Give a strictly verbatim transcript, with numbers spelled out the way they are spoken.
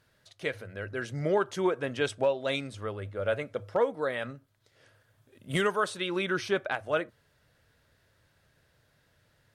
Kiffin. There, there's more to it than just, well, Lane's really good. I think the program, university leadership, athletic